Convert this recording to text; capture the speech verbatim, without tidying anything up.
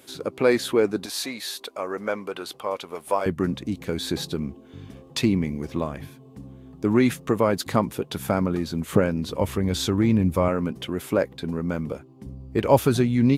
a place where the deceased are remembered as part of a vibrant ecosystem teeming with life. The reef provides comfort to families and friends, offering a serene environment to reflect and remember. It offers a unique